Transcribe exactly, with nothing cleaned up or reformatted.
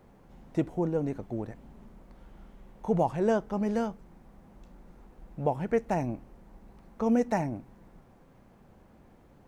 ที่พูดเรื่องนี้กับกูเนี่ยกูบอกให้เลิกก็ไม่เลิกบอกให้ไปแต่งก็ไม่แต่ง